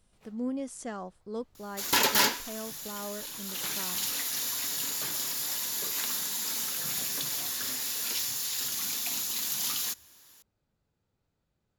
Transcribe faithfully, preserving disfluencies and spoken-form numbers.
The moon itself looked like a very pale flower in the sky.